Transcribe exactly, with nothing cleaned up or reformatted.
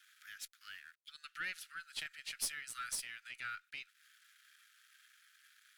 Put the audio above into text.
fast player. But the Braves were in the championship series last year, and they got beat